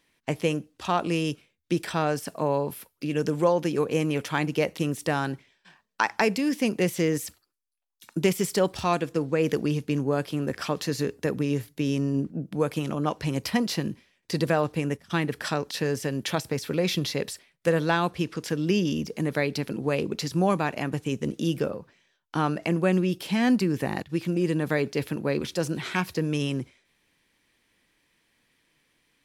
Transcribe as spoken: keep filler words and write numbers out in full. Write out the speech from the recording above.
I think partly because of, you know, the role that you're in, you're trying to get things done. I, I do think this is this is still part of the way that we have been working, the cultures that we've been working in, or not paying attention to developing the kind of cultures and trust-based relationships that allow people to lead in a very different way, which is more about empathy than ego. Um, and when we can do that, we can lead in a very different way, which doesn't have to mean